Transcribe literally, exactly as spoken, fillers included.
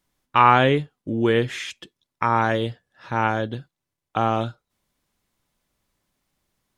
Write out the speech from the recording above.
I wished I had a